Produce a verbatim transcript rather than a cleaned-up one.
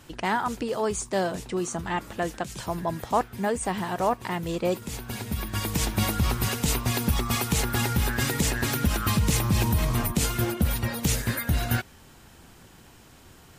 ការអំពី Oyster ជួយសម្អាតផ្លូវទឹកធំបំផុតនៅសហរដ្ឋអាមេរិក